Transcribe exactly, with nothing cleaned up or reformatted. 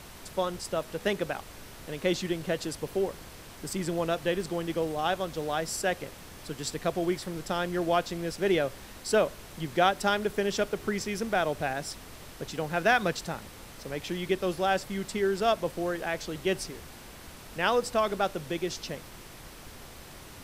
It's fun stuff to think about. And in case you didn't catch this before, the Season one update is going to go live on July second. So just a couple weeks from the time you're watching this video. So you've got time to finish up the preseason battle pass, but you don't have that much time. So make sure you get those last few tiers up before it actually gets here. Now let's talk about the biggest change.